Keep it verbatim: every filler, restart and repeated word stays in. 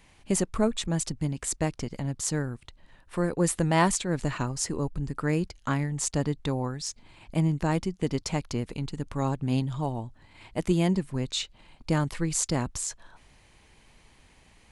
His approach must have been expected and observed, for it was the master of the house who opened the great iron-studded doors and invited the detective into the broad main hall, at the end of which, down three steps,